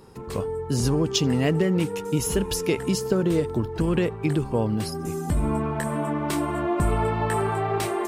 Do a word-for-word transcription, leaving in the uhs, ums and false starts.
Zvučni nedeljnik iz srpske istorije, kulture i duhovnosti.